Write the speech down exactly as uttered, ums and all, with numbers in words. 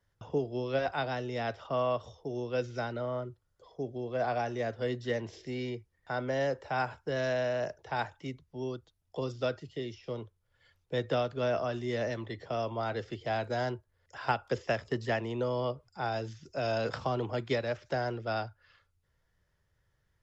حقوق اقلیت‌ها، حقوق زنان، حقوق اقلیت‌های جنسی همه تحت تهدید بود. قضاتی که ایشون به دادگاه عالی امریکا معرفی کردن حق سخت جنین رو از خانم‌ها گرفتن و